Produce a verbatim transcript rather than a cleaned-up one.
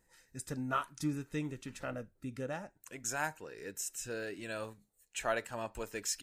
is to not do the thing that you're trying to be good at. Exactly. It's to, you know, try to come up with excuses.